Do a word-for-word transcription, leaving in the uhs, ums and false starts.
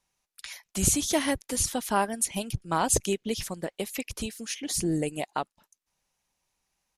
Die Sicherheit des Verfahrens hängt maßgeblich von der effektiven Schlüssellänge ab.